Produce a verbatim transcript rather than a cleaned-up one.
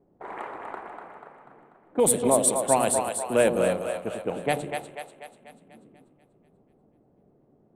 Of course, it's not a surprising label, just don't get it.